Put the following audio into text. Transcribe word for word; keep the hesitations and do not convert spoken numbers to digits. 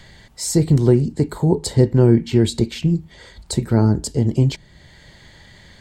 Secondly, the court had no jurisdiction to grant an entry.